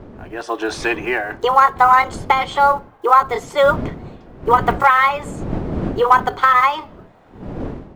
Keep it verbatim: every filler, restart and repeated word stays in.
I guess I'll just sit here. You want the lunch special? You want the soup? You want the fries? You want the pie?